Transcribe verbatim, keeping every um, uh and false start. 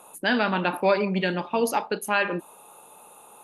ne, weil man davor irgendwie dann noch Haus abbezahlt und